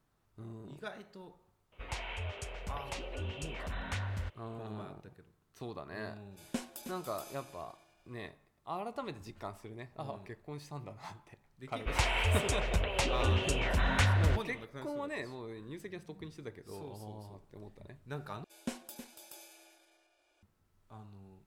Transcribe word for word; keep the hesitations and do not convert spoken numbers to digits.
うん、意外とああ思うかなこの前あったけどそうだね、うん、なんかやっぱね改めて実感するね、うん、ああ結婚したんだなってできる結婚はねもう入籍はストックにしてたけどそうそうそうって思ったねなんかあのあの